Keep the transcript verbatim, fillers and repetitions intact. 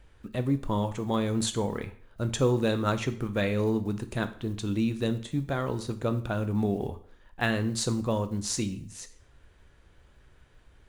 every part of my own story, and told them I should prevail with the captain to leave them two barrels of gunpowder more, and some garden seeds.